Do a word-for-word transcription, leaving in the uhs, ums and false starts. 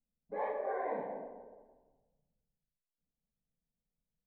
Victory!